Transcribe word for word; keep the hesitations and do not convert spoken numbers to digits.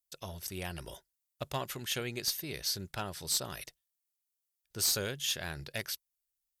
of the animal, apart from showing its fierce and powerful side. The search and exploration